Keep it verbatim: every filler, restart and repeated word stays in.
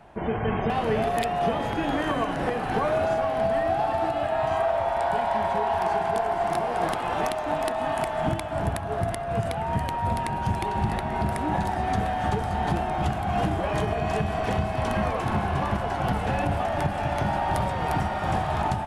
Gonzalez and Justin Mira in front of some men. Thank you to all the supporters and voters. Next time it's not you that the second half of the match. You will see that this season. Congratulations, Justin Mira.